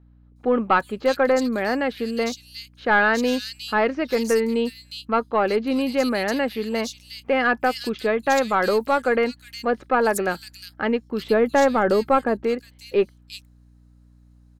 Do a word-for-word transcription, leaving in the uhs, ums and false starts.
पूण बाकीचे कडेन मेळनाशिल्लें, शाळांनी, हायर सेकंडरींनी वा कॉलेजींनी जें मेळनाशिल्लें तें आतां कुशळटाय वाडोवपा कडेन वचपा लागलां आनी कुशळटाय वाडोवपा खातीर एक